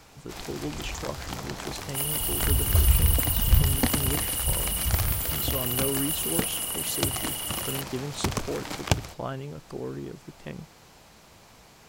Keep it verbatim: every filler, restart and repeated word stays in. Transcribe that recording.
The total destruction which was hanging over the merchant from the English farm, and saw no resource for safety but in giving support to the declining authority of the king.